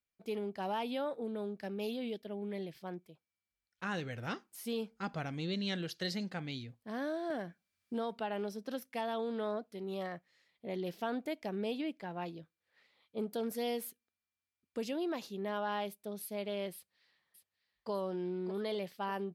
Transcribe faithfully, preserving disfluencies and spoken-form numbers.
tiene un caballo, uno un camello y otro un elefante. Ah, ¿de verdad? Sí. Ah, para mí venían los tres en camello. Ah, no, para nosotros cada uno tenía elefante, camello y caballo. Entonces, pues yo me imaginaba estos seres con un elefante